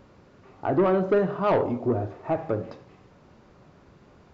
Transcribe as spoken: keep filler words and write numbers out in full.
I don't understand how it could have happened.